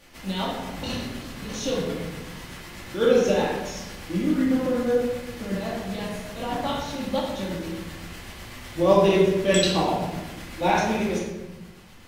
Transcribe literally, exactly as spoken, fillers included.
Now, children, Gerda Zacks. Do you remember her? Gerda, yes, but I thought she left Germany. Well, they've been calm. Last week it was